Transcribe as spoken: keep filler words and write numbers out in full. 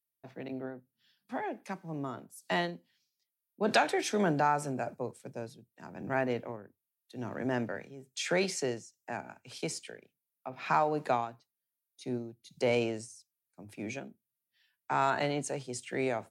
reading group for a couple of months. And what Doctor Trueman does in that book, for those who haven't read it or do not remember, he traces a history of how we got to today's confusion. Uh, and it's a history of